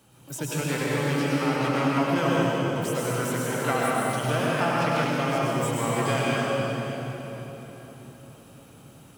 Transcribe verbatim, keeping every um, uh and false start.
se člověk postavíme se k krásné dříve a čekají vás budoucná lidé.